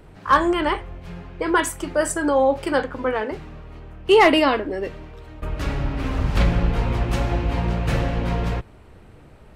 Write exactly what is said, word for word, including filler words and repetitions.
അങ്ങനെ ഞാൻ മഡ് സ്കിപ്പേഴ്സിനെ നോക്കി നടക്കുമ്പോഴാണ് ഈ അടി കാണുന്നത്.